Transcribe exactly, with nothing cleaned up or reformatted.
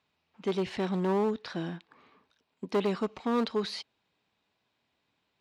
de les faire nôtres, de les reprendre aussi